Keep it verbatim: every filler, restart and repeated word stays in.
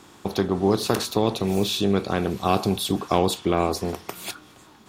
Auf der Geburtstagstorte muss sie mit einem Atemzug ausblasen.